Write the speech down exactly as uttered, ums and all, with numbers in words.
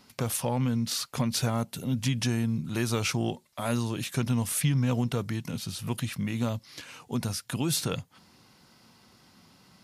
Performance, Konzert, D J, Lasershow. Also ich könnte noch viel mehr runterbeten. Es ist wirklich mega. Und das Größte,